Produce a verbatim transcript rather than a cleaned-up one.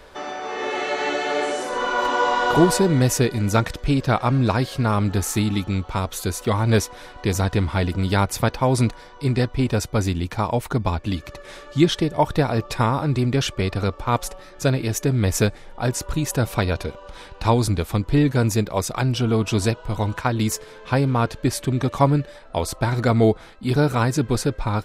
Große Messe in Sankt Peter am Leichnam des seligen Papstes Johannes, der seit dem heiligen Jahr zweitausend in der Petersbasilika aufgebahrt liegt. Hier steht auch der Altar, an dem der spätere Papst seine erste Messe als Priester feierte. Tausende von Pilgern sind aus Angelo Giuseppe Roncallis Heimatbistum gekommen, aus Bergamo. Ihre Reisebusse Paris